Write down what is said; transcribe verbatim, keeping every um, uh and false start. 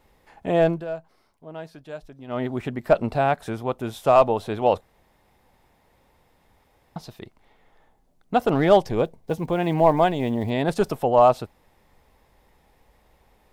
And uh, when I suggested, you know, we should be cutting taxes, what does Szabo say? Well, philosophy. Nothing real to it. Doesn't put any more money in your hand. It's just a philosophy.